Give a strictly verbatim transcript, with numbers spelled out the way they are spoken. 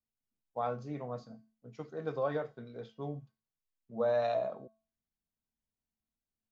وعلى الزيرو مثلا، ونشوف ايه اللي اتغير في الاسلوب و